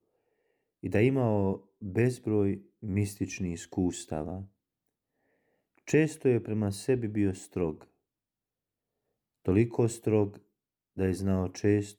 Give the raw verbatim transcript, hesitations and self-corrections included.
i da je imao bezbroj mističnih iskustava. Često je prema sebi bio strog, toliko strog da je znao često